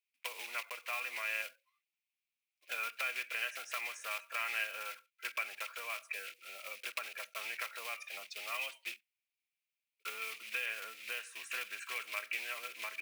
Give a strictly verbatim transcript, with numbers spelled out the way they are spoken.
na portalima je taj bio prenesen samo sa strane pripadnika Hrvatske, pripadnika stanovnika hrvatske nacionalnosti, gde, gde su Srbi skroz marginalizovani,